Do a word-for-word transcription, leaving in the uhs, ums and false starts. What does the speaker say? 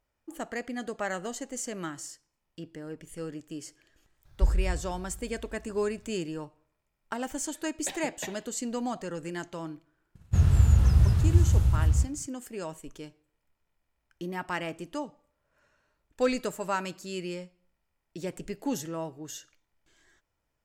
«Θα πρέπει να το παραδώσετε σε εμάς», είπε ο επιθεωρητής. «Το χρειαζόμαστε για το κατηγορητήριο, αλλά θα σας το επιστρέψουμε το συντομότερο δυνατόν». Ο κύριος ο Πάλσεν συνοφριώθηκε. «Είναι απαραίτητο?» «Πολύ το φοβάμαι, κύριε, για τυπικούς λόγους».